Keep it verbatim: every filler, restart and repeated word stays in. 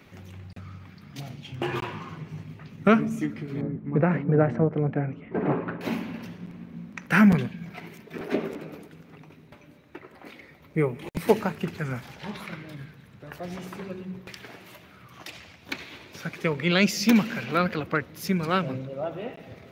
Hã? Me dá, me dá essa outra lanterna aqui. Toca. Tá, mano. Meu, vou focar aqui, pesado. Nossa, mano. Tá quase em cima ali. Será que tem alguém lá em cima, cara? Lá naquela parte de cima lá, mano? Vamos lá ver?